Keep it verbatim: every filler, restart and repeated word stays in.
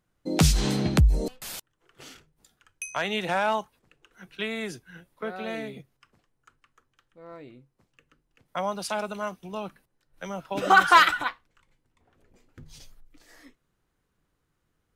I need help! Please! Quickly! Where are you? I'm on the side of the mountain, look! I'm holding myself.